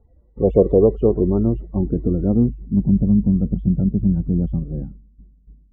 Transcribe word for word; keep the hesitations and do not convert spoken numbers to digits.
Los ortodoxos rumanos, aunque tolerados, no contaban con representantes en aquella asamblea.